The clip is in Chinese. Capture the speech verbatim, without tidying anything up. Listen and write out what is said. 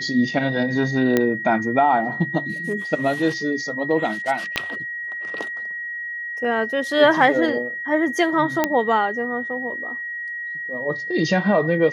是以前的人就是胆子大呀，什么就是什么都敢干。对啊，就是还是还是健康生活吧，嗯、健康生活吧。对，我记得以前还有那个